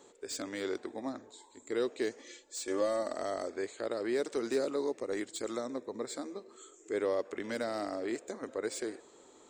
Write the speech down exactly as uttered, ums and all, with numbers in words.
de San Miguel de Tucumán. Que creo que se va a dejar abierto el diálogo para ir charlando, conversando, pero a primera vista me parece